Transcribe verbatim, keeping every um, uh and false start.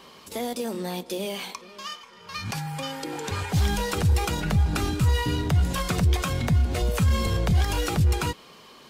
the deal, my dear.